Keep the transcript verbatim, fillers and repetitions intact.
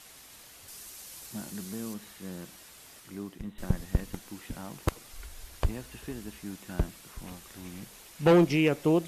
Now the bill is uh, glued inside the head and pushed out. You have to fit it a few times before gluing it. Bom dia a todos.